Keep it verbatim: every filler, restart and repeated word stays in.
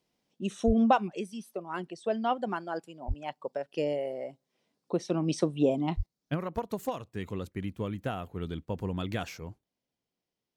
I Fumba, m esistono anche su al nord, ma hanno altri nomi, ecco perché questo non mi sovviene. È un rapporto forte con la spiritualità, quello del popolo malgascio?